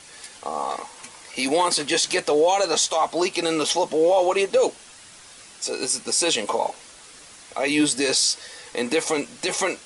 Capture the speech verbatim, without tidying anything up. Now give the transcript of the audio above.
Uh, he wants to just get the water to stop leaking in the slip of wall. What do you do? It's a, it's a decision call. I use this in different different